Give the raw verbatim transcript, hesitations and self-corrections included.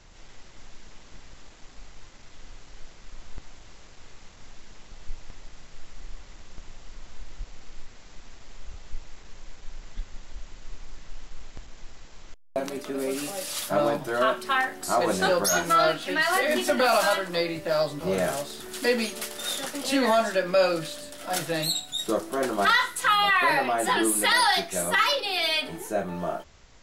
two eighty. I went through it. Tarts. I went through it. It's, it's about one hundred eighty thousand dollars yeah. house. Maybe two hundred at most, I think. So a friend of mine, a friend of mine moved to Mexico in seven months.